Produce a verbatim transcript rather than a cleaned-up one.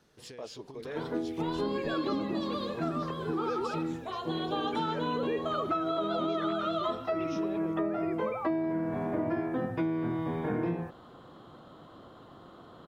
Passe au collège.